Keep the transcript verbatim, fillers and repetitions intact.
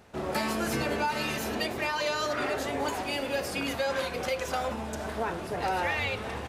Thanks for listening, everybody. This is the big finale. Let me mention once again, we do have C Ds available. You can take us home. Right, that's right. Uh, that's right.